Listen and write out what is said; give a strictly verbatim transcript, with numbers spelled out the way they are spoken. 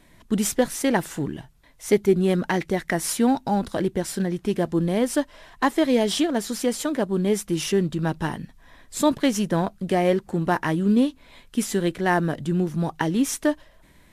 pour disperser la foule. Cette énième altercation entre les personnalités gabonaises a fait réagir l'Association gabonaise des jeunes du MAPAN. Son président, Gaël Koumba Ayouné, qui se réclame du mouvement aliste,